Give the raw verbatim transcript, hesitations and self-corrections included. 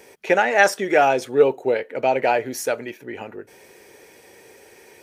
Can I ask you guys real quick about a guy who's seventy-three hundred?